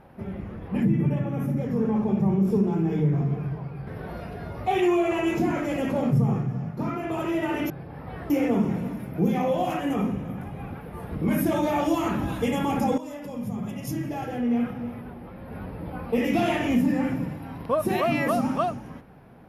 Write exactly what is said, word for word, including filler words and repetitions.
The people that want to forget where they come from sooner and later. Anywhere that the Caribbean they come from, come about here and the you know, we are one, you know. I say we are one, it no matter where you come from. In the Trinidad and in the Guyanese, you know. Say yes,